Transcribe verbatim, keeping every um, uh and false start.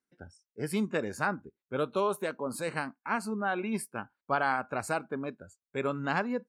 Es interesante, pero todos te aconsejan, haz una lista para trazarte metas, pero nadie